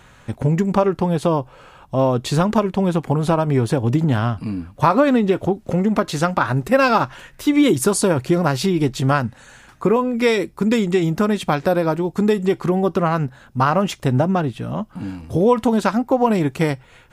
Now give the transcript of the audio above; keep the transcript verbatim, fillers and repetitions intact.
공중파를 통해서 어, 지상파를 통해서 보는 사람이 요새 어딨냐. 음. 과거에는 이제 고, 공중파, 지상파 안테나가 티비에 있었어요. 기억나시겠지만. 그런 게, 근데 이제 인터넷이 발달해가지고, 근데 이제 그런 것들은 한 만 원씩 된단 말이죠. 음. 그걸 통해서 한꺼번에 이렇게